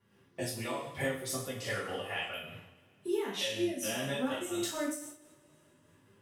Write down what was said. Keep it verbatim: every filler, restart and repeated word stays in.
As we all prepare for something terrible to happen. Yeah, she And is then it running doesn't. towards